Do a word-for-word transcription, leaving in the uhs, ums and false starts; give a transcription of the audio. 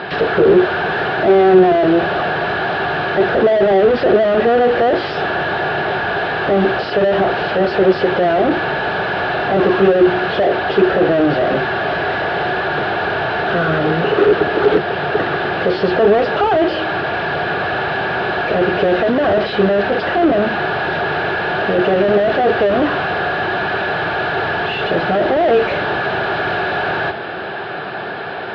En um, I put my legs around her like this, and sort of help her sort of sit down, and to really keep her wings in. Um, this is the worst part. Gotta give her mouth, she knows what's coming. You give her mouth open. She does not like.